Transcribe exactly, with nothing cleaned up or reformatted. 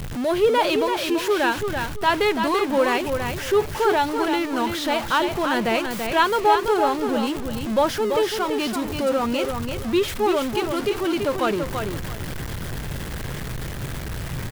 মহিলা এবং শিশুরা তাদের দোরগোড়ায় সূক্ষ্ম রঙ্গোলির নকশায় আলপনা দেয়। প্রাণবন্ত রঙগুলি বসন্তের সঙ্গে যুক্ত রঙের বিস্ফোরণকে প্রতিফলিত করে।